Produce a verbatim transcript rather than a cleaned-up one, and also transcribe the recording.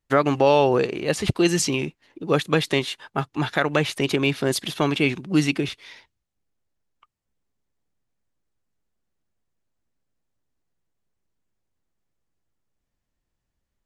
Dragon Ball, e essas coisas assim. Eu gosto bastante. Mar- marcaram bastante a minha infância, principalmente as músicas.